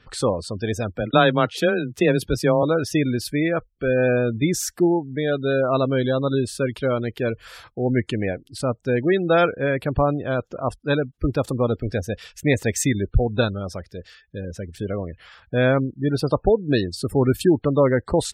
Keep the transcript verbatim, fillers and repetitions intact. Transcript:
också, som till exempel live-matcher, tv-specialer, sillysvep, eh, disco med eh, alla möjliga analyser, kröniker och mycket mer. Så att eh, gå in där, eh, kampanj at aft- eller .aftonbladet punkt se snedstreck sillypodden har jag sagt det eh, säkert fyra gånger. Eh, vill du sätta podd med så får du fjorton dagar kost